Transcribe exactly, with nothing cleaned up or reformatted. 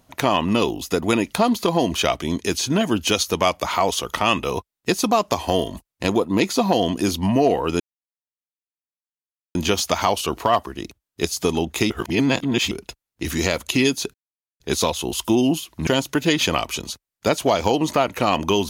com knows that when it comes to home shopping, it's never just about the house or condo. It's about the home. And what makes a home is more than just the house or property. It's the location in that initiative. If you have kids, it's also schools and transportation options. That's why Homes dot com goes